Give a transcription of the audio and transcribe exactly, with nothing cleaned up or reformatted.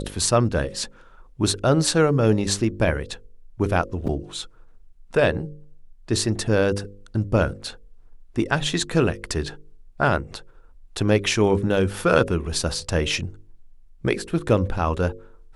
for some days, was unceremoniously buried without the walls, then disinterred and burnt, the ashes collected and, to make sure of no further resuscitation, mixed with gunpowder,